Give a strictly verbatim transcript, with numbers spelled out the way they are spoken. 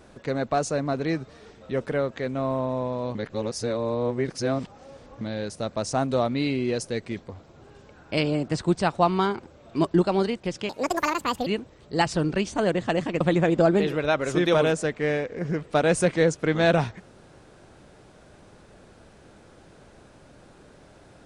¿Qué me pasa en Madrid? Yo creo que no me Coloseo Virgen me está pasando a mí y a este equipo. Eh, te escucha Juanma. Mo- Luka Modric, que es que no tengo palabras para escribir la sonrisa de oreja a oreja que te feliz habitualmente. Es verdad, pero es sí, un tío parece muy... que parece que es primera.